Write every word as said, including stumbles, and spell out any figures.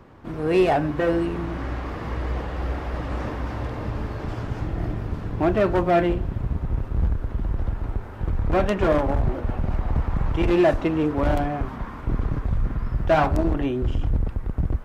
Người అందరి మొదట ఒకసారి మొదట తిరిగి తిరిగి తాగు రేంజ్